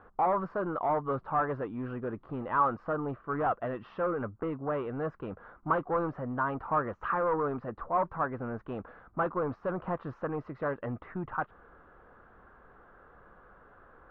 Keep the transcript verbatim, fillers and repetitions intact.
all of a sudden, all of those targets that usually go to Keenan Allen suddenly free up, and it showed in a big way in this game. Mike Williams had nine targets. Tyrell Williams had twelve targets in this game. Mike Williams, seven catches, seventy-six yards, and two touchdowns.